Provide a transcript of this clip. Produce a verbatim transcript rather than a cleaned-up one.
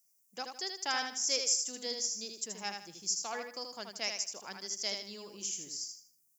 Doctor Tan said students need to have the historical context to understand new issues.